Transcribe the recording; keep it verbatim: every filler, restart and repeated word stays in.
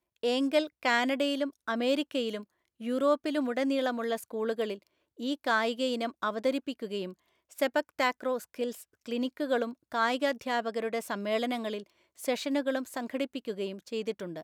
ഏങ്കൽ കാനഡയിലും അമേരിക്കയിലും യൂറോപ്പിലുമുടനീളമുള്ള സ്കൂളുകളിൽ ഈ കായികയിനം അവതരിപ്പിക്കുകയും സെപക് താക്രോ സ്കിൽസ് ക്ലിനിക്കുകളും കായികാധ്യാപകരുടെ സമ്മേളനങ്ങളിൽ സെഷനുകളും സംഘടിപ്പിക്കുകയും ചെയ്തിട്ടുണ്ട്.